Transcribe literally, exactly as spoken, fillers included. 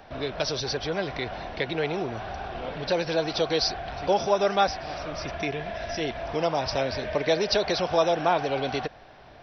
casos excepcionales que, que aquí no hay ninguno. Muchas veces has dicho que es un jugador más. Insistir, ¿eh? Sí, uno más, ¿sabes? Porque has dicho que es un jugador más de los veintitrés.